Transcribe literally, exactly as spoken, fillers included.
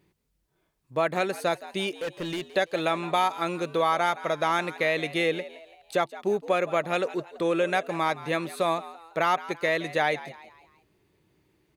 बढ़ल शक्ति एथलीटक लम्बा अङ्ग द्वारा प्रदान कयल गेल चप्पू पर बढ़ल उत्तोलनक माध्यमसँ प्राप्त कयल जायत।